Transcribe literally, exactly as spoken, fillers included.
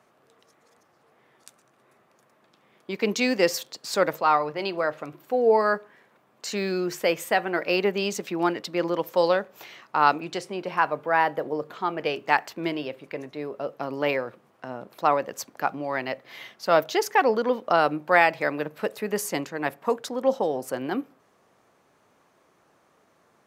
You can do this sort of flower with anywhere from four to say seven or eight of these if you want it to be a little fuller. Um, you just need to have a brad that will accommodate that many if you're going to do a, a layer uh, flower that's got more in it. So I've just got a little um, brad here I'm going to put through the center, and I've poked little holes in them.